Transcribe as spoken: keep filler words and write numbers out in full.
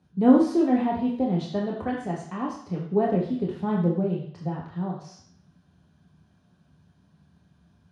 No sooner had he finished than the princess asked him whether he could find the way to that palace.